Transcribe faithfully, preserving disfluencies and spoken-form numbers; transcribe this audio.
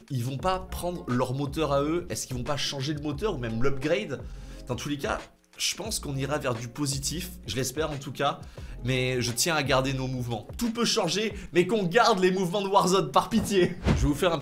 ils vont pas prendre leur moteur à eux? Est-ce qu'ils vont pas changer le moteur ou même l'upgrade? Dans tous les cas, je pense qu'on ira vers du positif, je l'espère en tout cas, mais je tiens à garder nos mouvements. Tout peut changer, mais qu'on garde les mouvements de Warzone, par pitié. Je vais vous faire un